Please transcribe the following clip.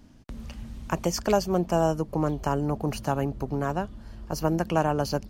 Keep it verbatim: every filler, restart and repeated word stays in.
Atès que l'esmentada documental no constava impugnada, es van declarar les